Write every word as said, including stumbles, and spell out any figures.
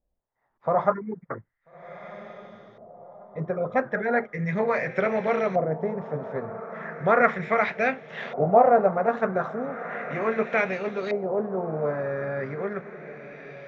فراح رموه بره. انت لو خدت بالك ان هو اترمى بره مرتين في الفيلم، مره في الفرح ده، ومره لما دخل لاخوه يقول له بتاع ده، يقول له ايه، يقول له آه، يقول له